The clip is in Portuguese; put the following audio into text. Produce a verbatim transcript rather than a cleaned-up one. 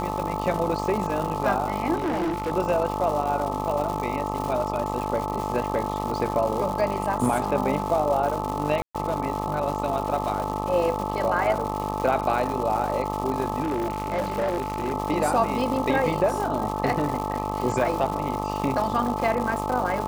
também que já morou seis anos lá. Tá vendo? Todas elas falaram, falaram bem, assim, com relação a esses aspectos, esses aspectos que você falou. Organização. Mas também falaram negativamente com relação a trabalho. É, porque lá é... Trabalho lá é coisa de louco. É né? de pra louco. Você pirar só mesmo. Tem vida isso. Não. Exatamente. Aí, então já não quero ir mais pra lá. Eu